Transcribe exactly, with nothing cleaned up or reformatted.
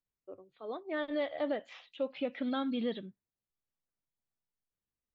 falan. Yani evet, çok yakından bilirim.